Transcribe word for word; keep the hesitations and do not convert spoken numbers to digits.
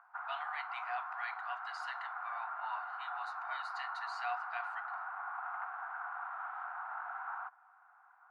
Following the outbreak of the Second World War, he was posted to South Africa.